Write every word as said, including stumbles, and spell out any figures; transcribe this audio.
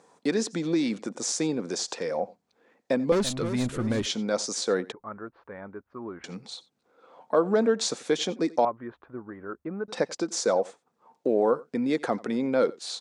It is believed that the scene of this tale, and most and of most the information necessary to understand its allusions, are rendered sufficiently obvious to the reader in the text itself or in the accompanying notes.